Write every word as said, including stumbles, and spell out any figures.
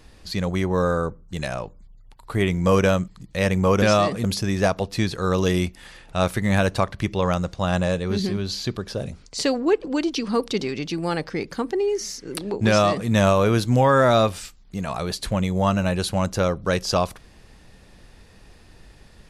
So, you know, we were, you know, creating modem, adding modems you know, to these Apple twos early, uh, figuring out how to talk to people around the planet. It was mm-hmm. it was super exciting. So what what did you hope to do? Did you want to create companies? What no, was no. It was more of, you know, I was twenty-one and I just wanted to write software.